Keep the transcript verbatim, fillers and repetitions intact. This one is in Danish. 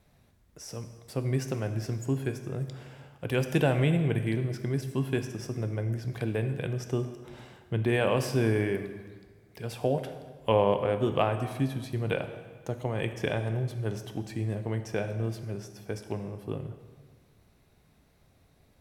så, så mister man ligesom fodfæstet, ikke? Og det er også det, der er meningen med det hele. Man skal miste fodfæstet, sådan at man ligesom kan lande et andet sted. Men det er også, øh, det er også hårdt, og, og jeg ved bare, at de fireogtyve timer der, der kommer jeg ikke til at have nogen som helst rutine. Jeg kommer ikke til at have noget som helst fast grund under fødderne.